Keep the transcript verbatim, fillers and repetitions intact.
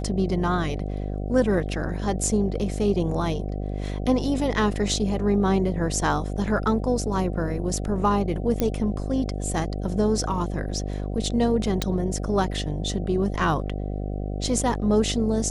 to be denied. Literature had seemed a fading light, and even after she had reminded herself that her uncle's library was provided with a complete set of those authors which no gentleman's collection should be without, she sat motionless